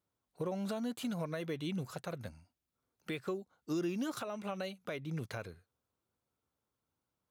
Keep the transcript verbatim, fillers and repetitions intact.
रंजानो थिनहरनाय बायदि नुखाथारदों। बेखौ ओरैनो खालामफ्लानाय बायदि नुथारो।